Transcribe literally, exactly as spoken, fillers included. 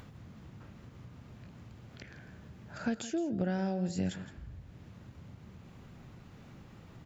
хочу в браузер